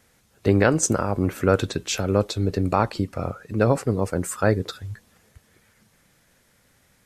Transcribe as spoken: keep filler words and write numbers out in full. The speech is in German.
Den ganzen Abend flirtete Charlotte mit dem Barkeeper in der Hoffnung auf ein Freigetränk.